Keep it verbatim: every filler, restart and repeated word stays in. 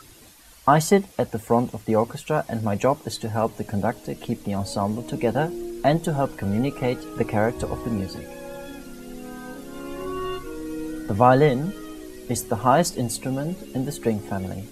I sit at the front of the orchestra and my job is to help the conductor keep the ensemble together and to help communicate the character of the music. The violin is the highest instrument in the string family.